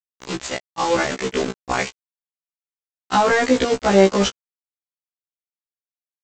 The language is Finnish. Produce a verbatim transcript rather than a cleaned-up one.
itse Aurajoki-dumppari. Aurajoki-dumppari ei koskaan